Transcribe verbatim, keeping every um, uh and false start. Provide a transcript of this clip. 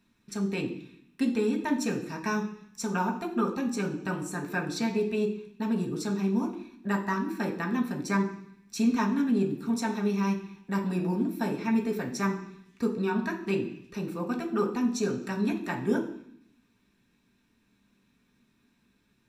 Trong tỉnh, kinh tế tăng trưởng khá cao, trong đó tốc độ tăng trưởng tổng sản phẩm giê đê pê năm hai nghìn không trăm hai mươi mốt đạt tám phẩy tám mươi lăm phần trăm, chín tháng năm hai nghìn không trăm hai mươi hai đạt mười bốn phẩy hai mươi tư phần trăm, thuộc nhóm các tỉnh, thành phố có tốc độ tăng trưởng cao nhất cả nước.